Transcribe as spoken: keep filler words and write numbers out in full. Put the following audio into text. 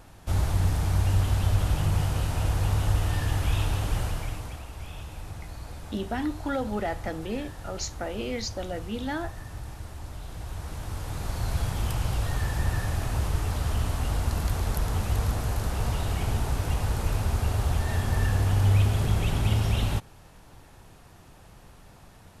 Hi van col·laborar també els paers de la vila